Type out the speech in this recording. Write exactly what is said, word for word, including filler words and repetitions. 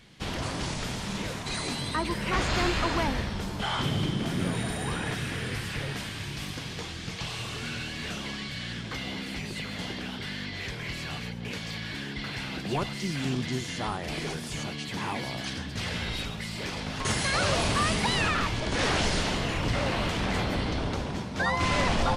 I will cast them away. What do you desire with such power?